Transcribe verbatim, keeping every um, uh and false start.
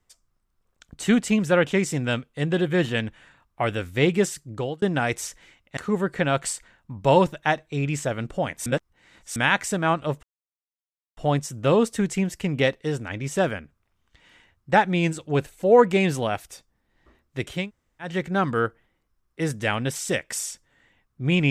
Two teams that are chasing them in the division are the Vegas Golden Knights and Vancouver Canucks, both at eighty-seven points. The max amount of points those two teams can get is ninety-seven. That means with four games left, the Kings' magic number is down to six, meaning